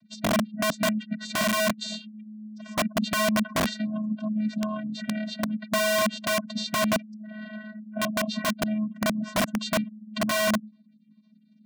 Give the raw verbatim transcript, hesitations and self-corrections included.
Start listening to accelerate. The frequency of increasing on, on these lines here, so we can start to see uh, what's happening in the frequency domain.